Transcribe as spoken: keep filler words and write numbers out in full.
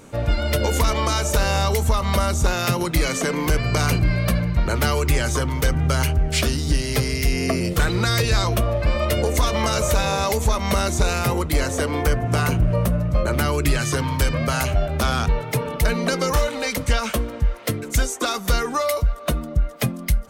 Ufamasa, ufamasa, odi asembeba. Nana odi asembeba. Shiye. Nana yaw. Ufamasa, ufamasa, odi asembeba. Nana odi asembeba. Ah. And the Veronica, Sister Vero.